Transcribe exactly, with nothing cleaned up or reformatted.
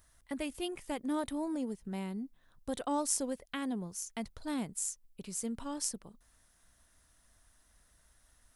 And they think that not only with man, but also with animals and plants, it is impossible.